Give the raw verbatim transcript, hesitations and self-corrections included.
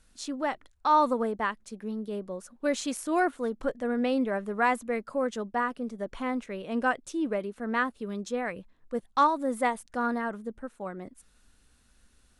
She wept all the way back to Green Gables, where she sorrowfully put the remainder of the raspberry cordial back into the pantry and got tea ready for Matthew and Jerry, with all the zest gone out of the performance.